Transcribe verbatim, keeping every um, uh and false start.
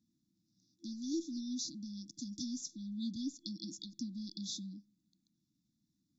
And we have launched the campaigns for readers and its October issue.